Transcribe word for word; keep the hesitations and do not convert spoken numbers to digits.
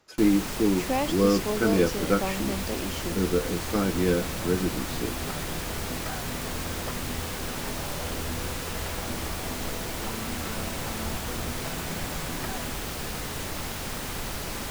three full world premiere productions over a five-year residency.